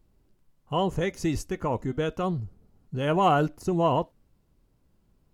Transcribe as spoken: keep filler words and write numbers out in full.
Han fikk siste kakubetene. Det var alt som var att.